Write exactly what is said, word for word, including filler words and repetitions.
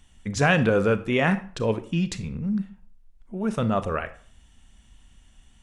Xander, that the act of eating with another act